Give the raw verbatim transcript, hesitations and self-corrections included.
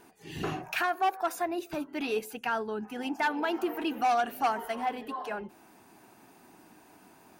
Cafodd gwasanaethau brys eu galw'n dilyn damwain difrifol ar y ffordd yng Ngheredigion.